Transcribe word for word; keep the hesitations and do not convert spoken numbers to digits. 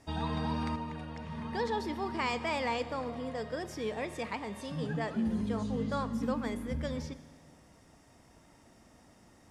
歌手许富凯带来动听的歌曲，而且还很亲民的与民众互动，许多粉丝更是。